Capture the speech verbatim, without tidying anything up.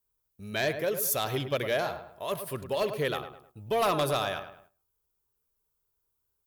میں کل ساحل پر گیا اور فٹ بال کھیلا۔ بڑا مزہ آیا۔